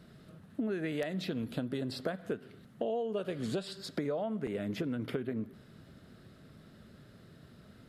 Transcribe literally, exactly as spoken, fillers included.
Only the engine can be inspected. All that exists beyond the engine, including